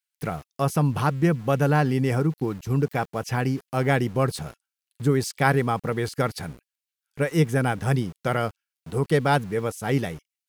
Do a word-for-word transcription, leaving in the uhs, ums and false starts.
त्र असम्भाव्य बदला लिनेहरूको झुन्डका पछाडि अगाडि बढ्छ जो यस कार्यमा प्रवेश गर्छन् र एकजना धनी तर धोकेबाज व्यवसायीलाई